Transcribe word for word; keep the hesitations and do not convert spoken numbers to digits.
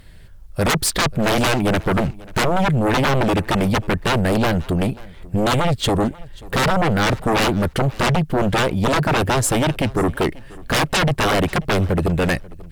Ripstop nylon எனப்படும் தண்ணீர் நுழையாமல் இருக்க நெய்யப்பட்ட நைலான் துணி, நெகிழிச்சுருள், கரிம நார்க்குழாய் மற்றும் தடி போன்ற இலகுரக செயற்கை பொருட்கள் காத்தாடி தயாரிக்க பயன்படுகின்றன.